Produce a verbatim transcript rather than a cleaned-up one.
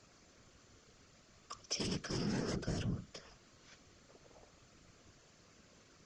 телеканал огород.